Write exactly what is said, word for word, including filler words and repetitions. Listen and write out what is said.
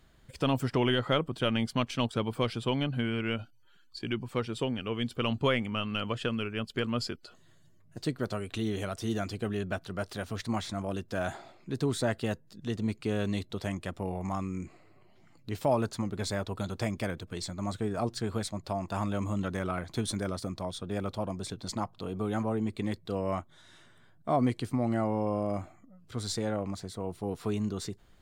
Av förståeliga skäl på träningsmatchen också här på försäsongen. Hur ser du på försäsongen? Då har vi inte spelat om poäng, men vad känner du rent spelmässigt? Jag tycker vi har tagit kliv hela tiden. Jag tycker det har blivit bättre och bättre. Första matcherna var lite, lite osäkerhet, lite mycket nytt att tänka på. Man, det är farligt som man brukar säga att åka inte och tänka ute på isen. Man ska, allt ska ske spontant. Det handlar om hundradelar, tusendelar stundtals. Så det gäller att ta de besluten snabbt. Och i början var det mycket nytt och ja, mycket för många att processera, om man säger så, och få, få in det och sitta.